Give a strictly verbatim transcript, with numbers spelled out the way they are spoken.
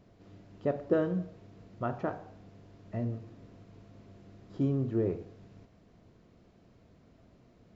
Captain and Keandre